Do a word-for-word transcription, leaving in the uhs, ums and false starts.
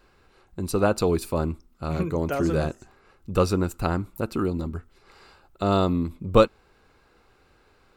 And so that's always fun uh, going through that. Dozenth time. That's a real number. Um, but